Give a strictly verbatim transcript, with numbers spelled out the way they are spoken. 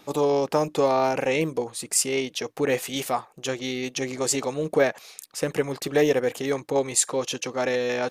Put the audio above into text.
Gioco tanto a Rainbow Six Siege oppure FIFA, giochi, giochi così, comunque sempre multiplayer perché io un po' mi scoccio a giocare a